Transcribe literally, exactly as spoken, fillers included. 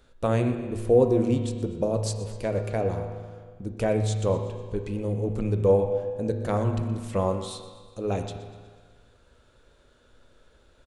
Time before they reached the baths of Caracalla, the carriage stopped. Peppino opened the door, and the Count and Franz alighted.